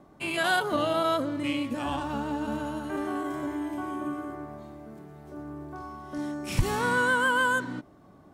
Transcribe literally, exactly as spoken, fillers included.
Your holy God. Come